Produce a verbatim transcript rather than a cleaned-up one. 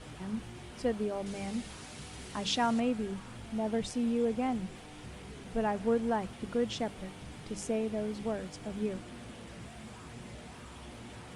said the old man. "I shall maybe never see you again, but I would like the Good Shepherd to say those words of you."